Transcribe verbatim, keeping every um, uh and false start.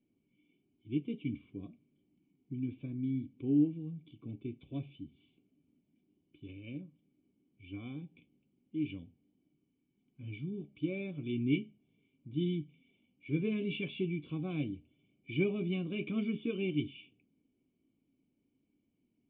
Il était une fois une famille pauvre qui comptait trois fils, Pierre, Jacques et Jean. Un jour, Pierre, l'aîné, dit « Je vais aller chercher du travail, je reviendrai quand je serai riche. »